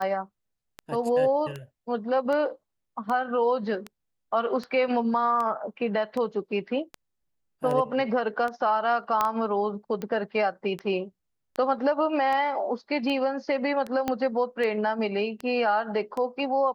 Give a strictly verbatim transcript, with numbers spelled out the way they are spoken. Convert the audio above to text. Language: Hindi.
आया। तो अच्छा वो अच्छा। मतलब हर रोज, और उसके मम्मा की डेथ हो चुकी थी, तो वो अपने अरे घर का सारा काम रोज खुद करके आती थी। तो मतलब मैं उसके जीवन से भी मतलब मुझे बहुत प्रेरणा मिली कि यार देखो कि वो